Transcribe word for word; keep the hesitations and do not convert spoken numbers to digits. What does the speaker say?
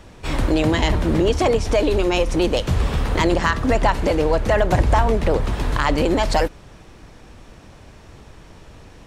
ನಿಮ್ಮ ಮೀಸಲಿಸ್ಟಲ್ಲಿ ನಿಮ್ಮ ಹೆಸರಿದೆ, ನನಗೆ ಹಾಕಬೇಕಾಗ್ತದೆ, ಒತ್ತಡ ಬರ್ತಾ ಉಂಟು. ಆದ್ದರಿಂದ ಸ್ವಲ್ಪ